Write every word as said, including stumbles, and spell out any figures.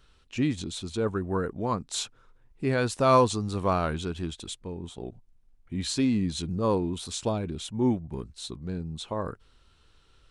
Jesus is everywhere at once. He has thousands of eyes at his disposal. He sees and knows the slightest movements of men's hearts.